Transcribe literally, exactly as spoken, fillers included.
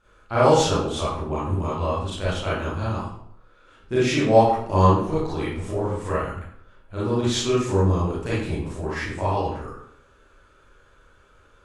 I also will succor one whom I love as best I know how." Then she walked on quickly before her friend, and Lily stood for a moment thinking before she followed her.